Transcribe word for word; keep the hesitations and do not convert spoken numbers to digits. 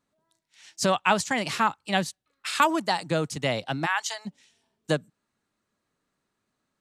So I was trying to think, how, you know, how would that go today? Imagine the